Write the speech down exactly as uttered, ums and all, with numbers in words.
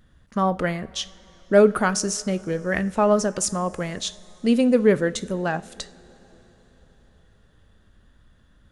Small branch. Road crosses Snake River and follows up a small branch, leaving the river to the left.